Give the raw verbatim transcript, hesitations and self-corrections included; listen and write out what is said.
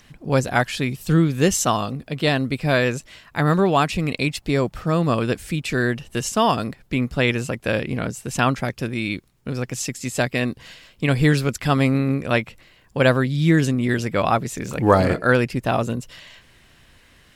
was actually through this song, again, because I remember watching an H B O promo that featured this song being played as like the, you know, as the soundtrack to the, it was like a sixty second, you know, here's what's coming, like whatever, years and years ago. Obviously, it was like right. early two thousands.